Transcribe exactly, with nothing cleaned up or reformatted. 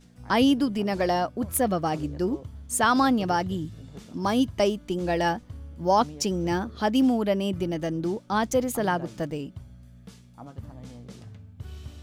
ಐದು ದಿನಗಳ ಉತ್ಸವವಾಗಿದ್ದು, ಸಾಮಾನ್ಯವಾಗಿ ಮೈ-ತೈ ತಿಂಗಳ ವಾಕ್ಚಿಂಗ್‌ನ ಹದಿಮೂರನೇ ದಿನದಂದು ಆಚರಿಸಲಾಗುತ್ತದೆ.